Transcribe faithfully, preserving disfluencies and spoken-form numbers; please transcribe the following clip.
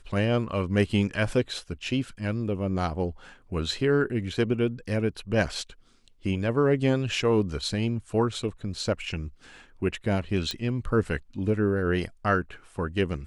plan of making ethics the chief end of a novel was here exhibited at its best. He never again showed the same force of conception which got his imperfect literary art forgiven.